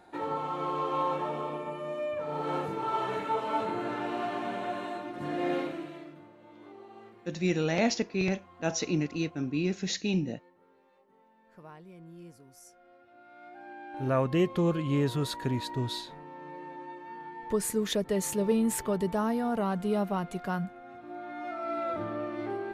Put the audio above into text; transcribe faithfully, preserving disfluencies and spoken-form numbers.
It wie de lêste kear dat se yn it iepenbier ferskynde. Hvaljen Jezus. Laudetur Jezus Kristus. Poslušate slovensko oddajo Radia Vatikan.